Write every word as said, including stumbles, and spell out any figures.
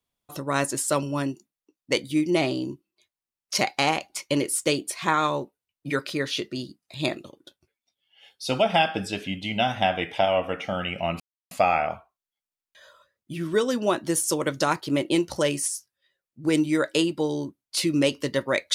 authorizes someone that you name to act, and it states how your care should be handled. So what happens if you do not have a power of attorney on file? You really want this sort of document in place when you're able to make the direct